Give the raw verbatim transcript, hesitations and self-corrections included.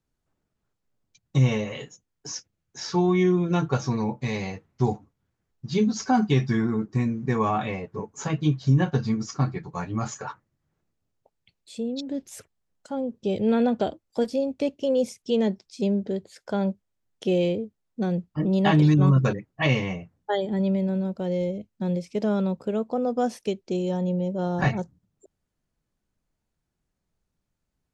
えーそそういうなんかその、えーっと、人物関係という点では、えーっと、最近気になった人物関係とかありますか？人物関係、な、なんか、個人的に好きな人物関係なんアになアニメってしまう。の中で。ええ、はい、アニメの中でなんですけど、あの、黒子のバスケっていうアニメはい。があっ